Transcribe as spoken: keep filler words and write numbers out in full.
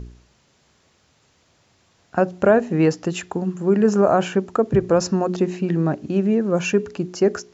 отправь весточку вылезла ошибка при просмотре фильма иви в ошибке текст